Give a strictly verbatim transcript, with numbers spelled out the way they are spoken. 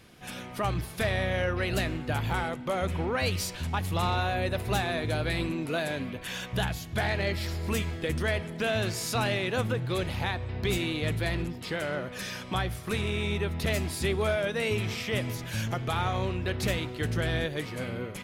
From Fairyland to Harbour Grace, I fly the flag of England. The Spanish fleet, they dread the sight of the good happy Adventure. My fleet of ten seaworthy ships are bound to take your treasure.